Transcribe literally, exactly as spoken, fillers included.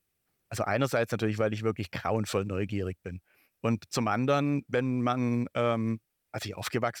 Also einerseits natürlich, weil ich wirklich grauenvoll neugierig bin. Und zum anderen, wenn man, ähm, als ich aufgewachsen